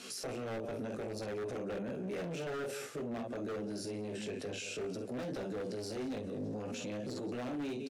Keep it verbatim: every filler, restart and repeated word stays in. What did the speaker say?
stwarzało pewnego rodzaju problemy. Wiem, że w mapach geodezyjnych, czy też w dokumentach geodezyjnych, łącznie z Googlami,